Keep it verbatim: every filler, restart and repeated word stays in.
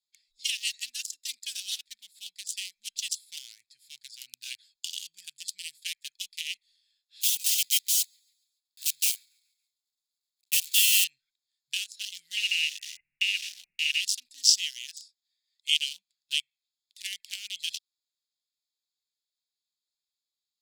Yeah, and, and that's the thing too, that a lot of people are focusing, which is fine to focus on that, oh, we have this many infected. Okay, how many people have died? And then that's how you realize if it is something serious, you know, like Tarrant County just